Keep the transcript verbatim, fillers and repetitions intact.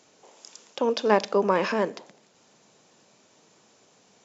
Don't let go my hand.